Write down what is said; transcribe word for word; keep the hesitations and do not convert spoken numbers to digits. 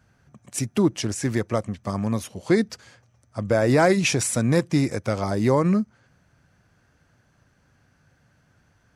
ציטוט של סיביה פלט מפעמון הזכוכית, הבעיה היא שסניתי את הרעיון